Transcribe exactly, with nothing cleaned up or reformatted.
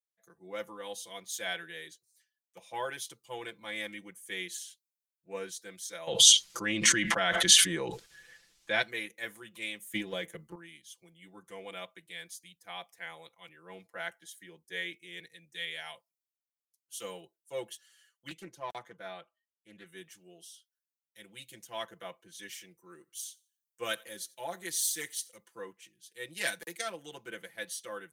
or whoever else on Saturdays, the hardest opponent Miami would face was themselves, Green Tree Practice Field. That made every game feel like a breeze when you were going up against the top talent on your own practice field day in and day out. So, folks, we can talk about individuals and we can talk about position groups. But as August sixth approaches, and yeah, they got a little bit of a head start of